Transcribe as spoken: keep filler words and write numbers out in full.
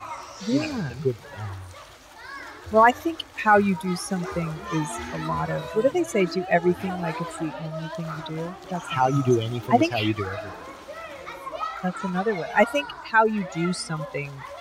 Yeah. Good. Well, I think how you do something is a lot of, what do they say, do everything like it's the only thing you do? That's how you do anything I is think, how you do everything. That's another way. I think how you do something